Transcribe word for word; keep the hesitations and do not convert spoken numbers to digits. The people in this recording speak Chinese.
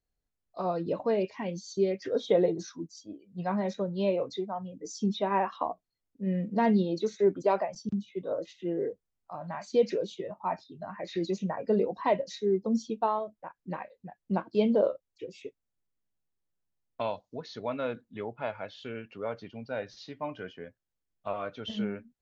呃，也会看一些哲学类的书籍。你刚才说你也有这方面的兴趣爱好，嗯，那你就是比较感兴趣的是呃哪些哲学话题呢？还是就是哪一个流派的？是东西方哪哪哪哪边的哲学？哦，我喜欢的流派还是主要集中在西方哲学，啊、就嗯是